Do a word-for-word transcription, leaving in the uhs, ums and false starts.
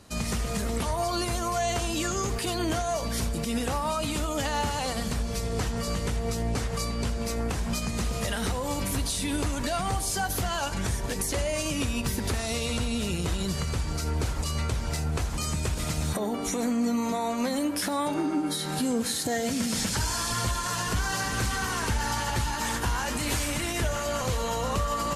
The only way you can know, you give it all you had. And I hope that you don't suffer, but take the pain. Hope when the moment comes, you'll say, I, I did it all.